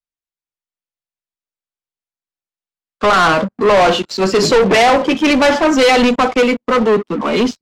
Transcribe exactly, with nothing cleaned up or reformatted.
Claro, lógico. Se você souber o que, que ele vai fazer ali com aquele produto, não é isso?